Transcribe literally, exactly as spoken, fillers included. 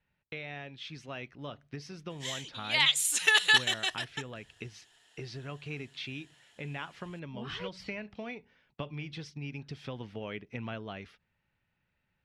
And she's like, look, this is the one time yes! where I feel like, is is it okay to cheat? And not from an emotional what? standpoint, but me just needing to fill the void in my life.